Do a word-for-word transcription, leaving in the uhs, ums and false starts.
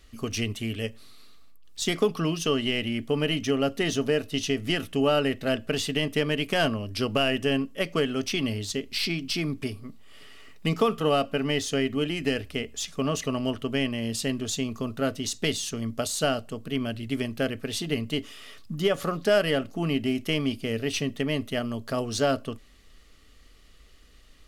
Gentile. Si è concluso ieri pomeriggio l'atteso vertice virtuale tra il presidente americano Joe Biden e quello cinese Xi Jinping. L'incontro ha permesso ai due leader, che si conoscono molto bene essendosi incontrati spesso in passato prima di diventare presidenti, di affrontare alcuni dei temi che recentemente hanno causato